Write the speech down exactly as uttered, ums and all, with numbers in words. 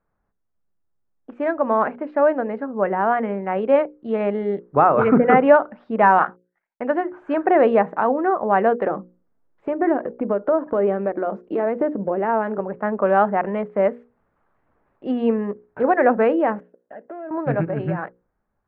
hicieron como este show en donde ellos volaban en el aire y el, Wow. el escenario giraba. Entonces siempre veías a uno o al otro. Siempre los, tipo, todos podían verlos. Y a veces volaban, como que estaban colgados de arneses. Y, y bueno, los veías. Todo el mundo los veía.